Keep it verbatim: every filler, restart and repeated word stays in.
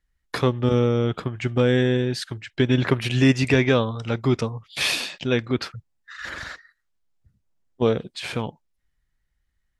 Comme, euh, comme du Maes, comme du Penel, comme du Lady Gaga, hein, la goat, hein. La goat, ouais. Ouais, différent.